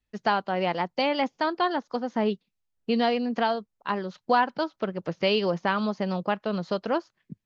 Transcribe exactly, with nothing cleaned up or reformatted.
estaba todavía la tele, estaban todas las cosas ahí y no habían entrado a los cuartos porque pues te digo, estábamos en un cuarto nosotros